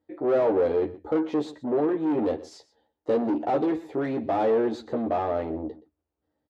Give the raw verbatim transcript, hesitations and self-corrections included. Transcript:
Railroad purchased more units than the other three buyers combined.